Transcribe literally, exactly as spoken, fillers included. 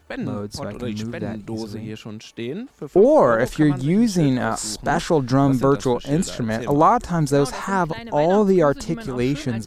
Or if you're using a special drum virtual instrument, a lot of times those have all the articulations